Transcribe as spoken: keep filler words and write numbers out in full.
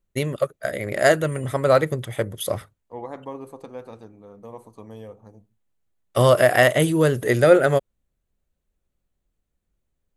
قديم أك- يعني اقدم من محمد علي كنت بحبه بصراحه. وبحب برضه الفترة اللي هي بتاعت الدولة الفاطمية والحاجات دي. اه آه، آه، ايوه الدوله الامويه.